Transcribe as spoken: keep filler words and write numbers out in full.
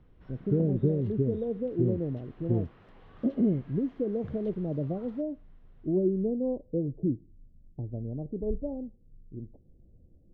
כן, כן, מי שלא זה הוא לא נורמלי. כלומר, מי שלא חלק מהדבר הזה, הוא איננו ערכי. אז אני אמרתי באולפן,